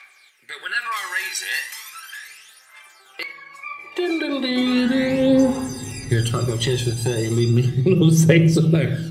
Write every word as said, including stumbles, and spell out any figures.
But whenever I raise it... You're trying to go change for thirty, leave me no say so.